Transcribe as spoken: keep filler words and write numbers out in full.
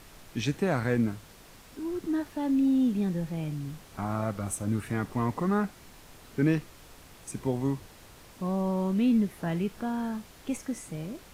J'étais à Rennes. Toute ma famille vient de Rennes. Ah, ben ça nous fait un point en commun. Tenez, c'est pour vous. Oh, mais il ne fallait pas. Qu'est-ce que c'est ?